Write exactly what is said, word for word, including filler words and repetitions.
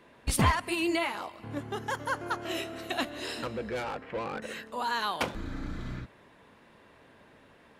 He's happy now. I'm the Godfather. Wow.